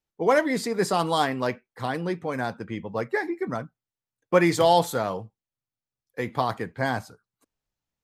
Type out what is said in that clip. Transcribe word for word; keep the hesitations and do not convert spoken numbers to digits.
But whenever you see this online, like kindly point out to people, like, yeah, he can run. But he's also a pocket passer.